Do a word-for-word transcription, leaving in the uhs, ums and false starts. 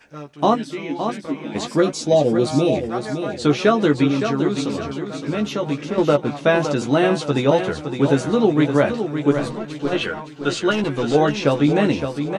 On, on this great slaughter was made, so shall there be in Jerusalem. Men shall be killed up as fast as lambs for the altar, with as little regret, with as much pleasure. The slain of the Lord shall be many.